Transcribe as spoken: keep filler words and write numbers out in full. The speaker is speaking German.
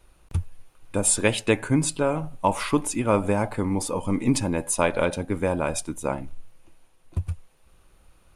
Das Recht der Künstler auf Schutz ihrer Werke muss auch im Internetzeitalter gewährleistet sein.